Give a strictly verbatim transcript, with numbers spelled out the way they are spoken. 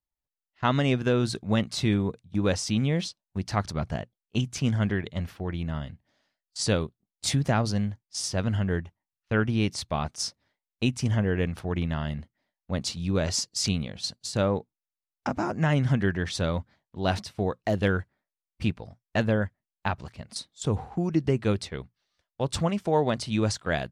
How many of those went to U S seniors? We talked about that, one thousand eight hundred forty-nine. So two thousand seven hundred thirty-eight spots, one thousand eight hundred forty-nine went to U S seniors. So about nine hundred or so left for other people, other applicants. So who did they go to? Well, twenty-four went to U S grad.